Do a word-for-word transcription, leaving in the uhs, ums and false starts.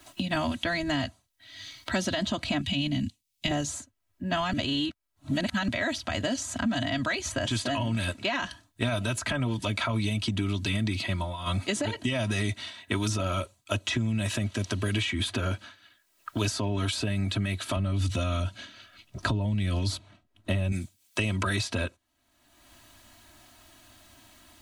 you know, during that presidential campaign, and as, no, I'm a, I'm not embarrassed by this. I'm going to embrace this. Just and, own it. Yeah. Yeah, that's kind of like how Yankee Doodle Dandy came along. Is it? But yeah, they. It was a, a tune, I think, that the British used to whistle or sing to make fun of the colonials, and they embraced it.